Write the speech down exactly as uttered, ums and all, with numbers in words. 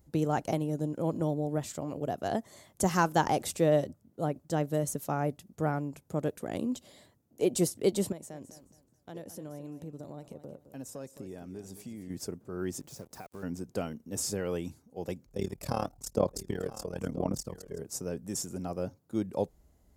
be like any other n- normal restaurant or whatever, to have that extra like diversified brand product range, it just it just makes sense. I know it's annoying and people don't like it, but and it's like the um, there's a few sort of breweries that just have tap rooms that don't necessarily, or they, they either can't stock spirits or they don't want to stock spirits. So this is another good alternative